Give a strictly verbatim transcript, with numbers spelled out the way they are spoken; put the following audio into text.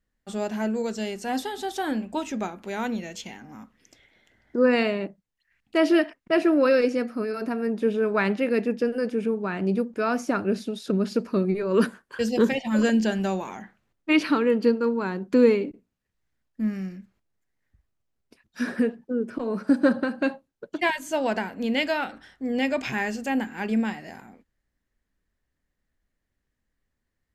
他说他录个这一次，哎，算算算，过去吧，不要你的钱了。对，但是但是我有一些朋友，他们就是玩这个，就真的就是玩，你就不要想着是什么是朋友了，就是非常认真的玩儿。非常认真的玩，对，嗯，刺痛。下一次我打你那个，你那个牌是在哪里买的呀？